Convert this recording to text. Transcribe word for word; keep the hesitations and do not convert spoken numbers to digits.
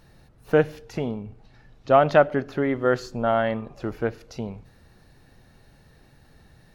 fifteen. John chapter three, verse nine through fifteen.